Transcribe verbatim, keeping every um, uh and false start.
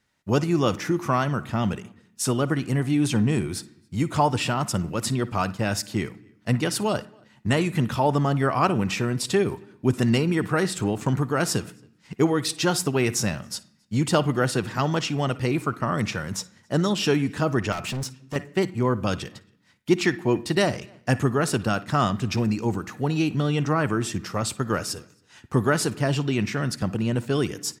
Whether you love true crime or comedy, celebrity interviews or news, you call the shots on what's in your podcast queue. And guess what? Now you can call them on your auto insurance too with the Name Your Price tool from Progressive. It works just the way it sounds. You tell Progressive how much you want to pay for car insurance, and they'll show you coverage options that fit your budget. Get your quote today at Progressive dot com to join the over twenty-eight million drivers who trust Progressive. Progressive Casualty Insurance Company and Affiliates.